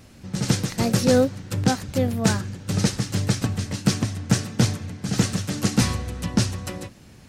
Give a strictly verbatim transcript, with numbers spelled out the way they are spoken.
Radio Porte-Voix.